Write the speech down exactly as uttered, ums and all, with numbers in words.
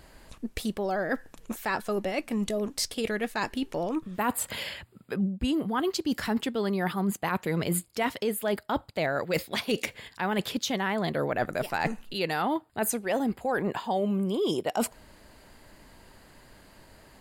people are fat phobic and don't cater to fat people. That's being wanting to be comfortable in your home's bathroom is def is like up there with like, I want a kitchen island or whatever the yeah. fuck, you know, that's a real important home need. Of